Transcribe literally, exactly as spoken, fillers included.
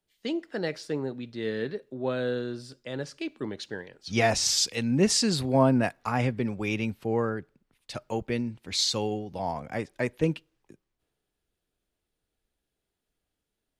think the next thing that we did was an escape room experience. Yes, and this is one that I have been waiting for to open for so long. I, I think